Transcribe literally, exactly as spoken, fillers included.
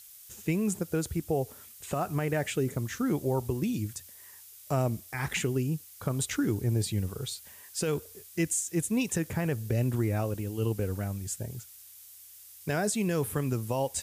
things that those people thought might actually come true or believed um, actually comes true in this universe. So it's it's neat to kind of bend reality a little bit around these things. Now, as you know from the Vault